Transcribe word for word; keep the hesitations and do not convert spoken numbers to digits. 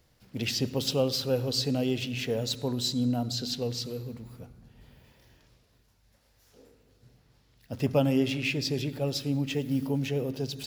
když si poslal svého syna Ježíše a spolu s ním nám seslal svého ducha. A ty, Pane Ježíši, si říkal svým učedníkům, že Otec